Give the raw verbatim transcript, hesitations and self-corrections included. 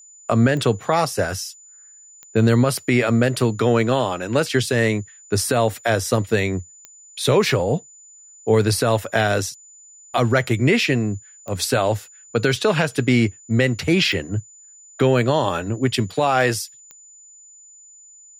a mental process, then there must be a mental going on. Unless you're saying the self as something social or the self as a recognition of self, but there still has to be mentation going on, which implies